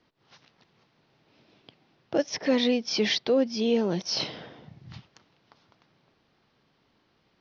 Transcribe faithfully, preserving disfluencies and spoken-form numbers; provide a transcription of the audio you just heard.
Подскажите, что делать?